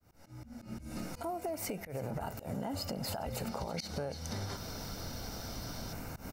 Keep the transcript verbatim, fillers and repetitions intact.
Oh, they're secretive about their nesting sites, of course, but